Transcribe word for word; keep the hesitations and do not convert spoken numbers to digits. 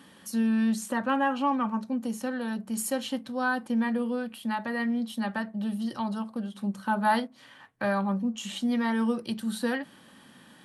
Tu- si t'as plein d'argent, mais en fin de compte, t'es seul, euh, t'es seul chez toi, t'es malheureux, tu n'as pas d'amis, tu n'as pas de vie en dehors que de ton travail, euh, en fin de compte, tu finis malheureux et tout seul.